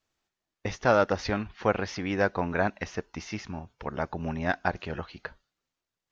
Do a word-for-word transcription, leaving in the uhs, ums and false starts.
Esta datación fue recibida con gran escepticismo por la comunidad arqueológica.